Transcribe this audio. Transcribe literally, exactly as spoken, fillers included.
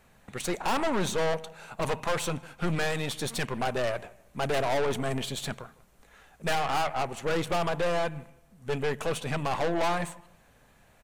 See, I'm a result of a person who managed his temper, my dad. My dad always managed his temper. Now, I, I was raised by my dad, been very close to him my whole life,